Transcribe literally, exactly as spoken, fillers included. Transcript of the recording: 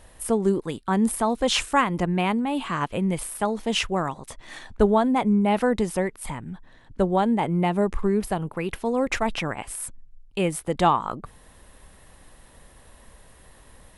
absolutely unselfish friend a man may have in this selfish world, the one that never deserts him, the one that never proves ungrateful or treacherous, is the dog.